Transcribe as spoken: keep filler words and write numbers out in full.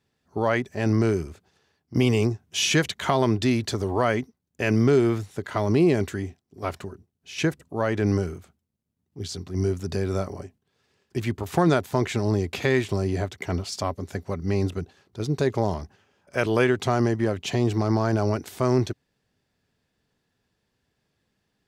right, and move, meaning shift column D to the right and move the column E entry leftward. Shift right and move. We simply move the data that way. If you perform that function only occasionally, you have to kind of stop and think what it means, but it doesn't take long. At a later time, maybe I've changed my mind. I want phone to